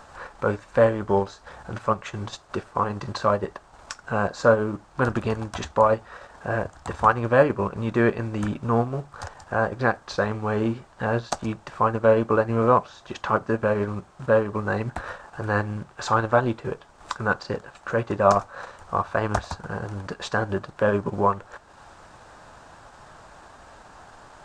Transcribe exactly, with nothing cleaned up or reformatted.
both variables and functions defined inside it. Uh, so I'm going to begin just by uh, defining a variable, and you do it in the normal, uh, exact same way as you define a variable anywhere else. Just type the variable variable name and then assign a value to it, and that's it. I've created our our famous and standard variable one.